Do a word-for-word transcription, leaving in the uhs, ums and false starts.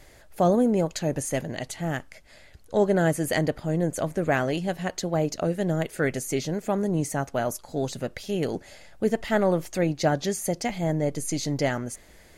Following the October seventh attack, organisers and opponents of the rally have had to wait overnight for a decision from the New South Wales Court of Appeal, with a panel of three judges set to hand their decision down.